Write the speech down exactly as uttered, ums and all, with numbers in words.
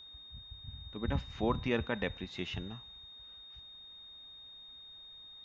तो बेटा fourth year का डेप्रिसिएशन ना